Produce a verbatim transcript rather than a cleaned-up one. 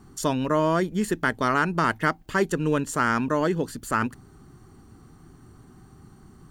สองร้อยยี่สิบแปดกว่าล้านบาทครับไพ่จำนวนสามร้อยหกสิบสาม